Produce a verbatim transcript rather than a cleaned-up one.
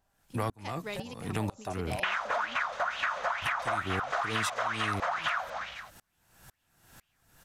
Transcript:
락 음악 어, 이런 것들을 그리고 그런 시간이